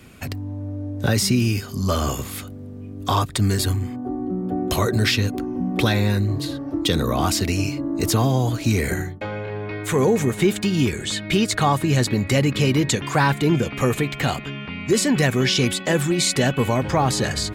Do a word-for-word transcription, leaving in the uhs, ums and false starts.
I see love, optimism, partnership, plans, generosity. It's all here. For over fifty years, Peet's Coffee has been dedicated to crafting the perfect cup. This endeavor shapes every step of our process,